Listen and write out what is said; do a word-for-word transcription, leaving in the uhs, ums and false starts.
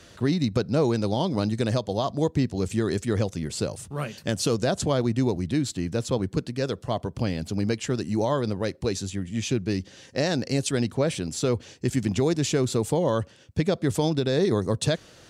greedy. But no, in the long run, you're going to help a lot more people if you're if you're healthy yourself. Right. And so that's why we do what we do, Steve. That's why we put together proper plans and we make sure that you are in the right places you, you should be and answer any questions. So if you've enjoyed the show so far, pick up your phone today or, or text